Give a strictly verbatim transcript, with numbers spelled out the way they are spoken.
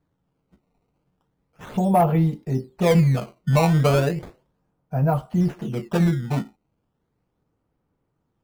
Son mari est Tom Mowbray, un artiste de comic book.